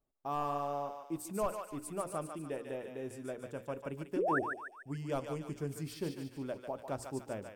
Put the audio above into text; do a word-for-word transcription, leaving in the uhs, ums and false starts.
uh, it's not it's not something that that there's like macam pada kita, oh, we are going to transition into like podcast full time.